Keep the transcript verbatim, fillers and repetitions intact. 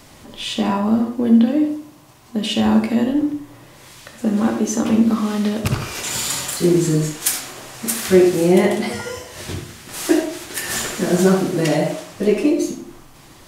shower window, the shower curtain, because there might be something behind it. Jesus, it freaked me out. There's nothing there, but it keeps